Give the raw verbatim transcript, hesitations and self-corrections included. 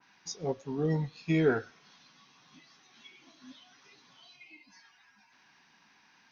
of room here.